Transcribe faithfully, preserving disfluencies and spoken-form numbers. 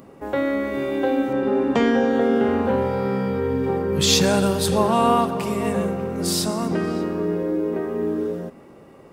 Shadows walk in the sun.